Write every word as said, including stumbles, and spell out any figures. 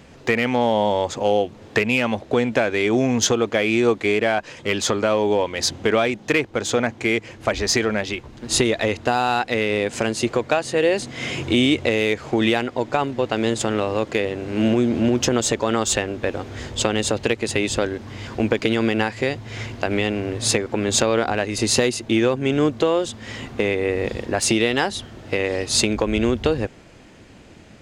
Tenemos o teníamos cuenta de un solo caído que era el soldado Gómez, pero hay tres personas que fallecieron allí. Sí, está eh, Francisco Cáceres y eh, Julián Ocampo, también son los dos que muy, mucho no se conocen, pero son esos tres que se hizo el, un pequeño homenaje. También se comenzó a las dieciséis y dos minutos, eh, las sirenas, eh, cinco minutos.